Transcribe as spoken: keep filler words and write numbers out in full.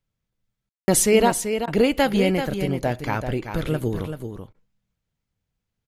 Una sera, Greta viene trattenuta a Capri per lavoro.